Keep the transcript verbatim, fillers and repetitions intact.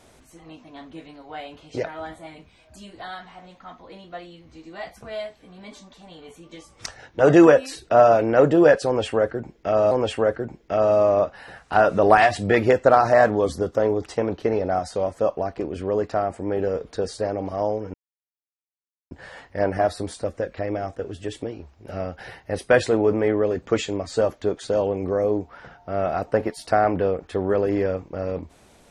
This isn't anything I'm giving away in case you're yeah. not allowed to say anything. Do you um, have any comp anybody you do duets with? And you mentioned Kenny. Does he just no duets? Uh, no duets on this record. Uh, on this record, uh, I, the last big hit that I had was the thing with Tim and Kenny and I. So I felt like it was really time for me to to stand on my own and and have some stuff that came out that was just me. Uh, and especially with me really pushing myself to excel and grow. Uh, I think it's time to to really. Uh, uh,